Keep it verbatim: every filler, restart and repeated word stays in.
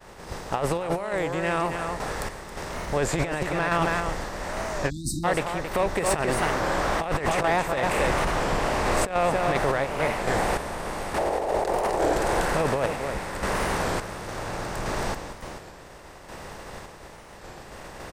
I was a little worried, you know. Was he going to come out? It's hard to keep focus on other traffic. So, make a right here. Oh boy.